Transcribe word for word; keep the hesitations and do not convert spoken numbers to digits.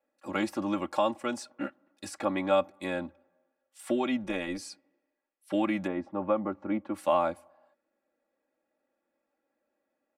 Race to Deliver conference is coming up in forty days, forty days, November three to five.